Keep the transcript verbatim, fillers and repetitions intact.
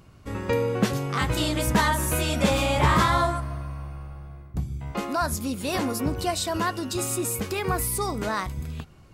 Aqui no espaço sideral, nós vivemos no que é chamado de sistema solar.